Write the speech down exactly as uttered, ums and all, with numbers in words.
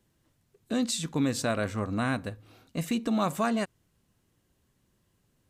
Antes de começar a jornada, é feita uma avaliação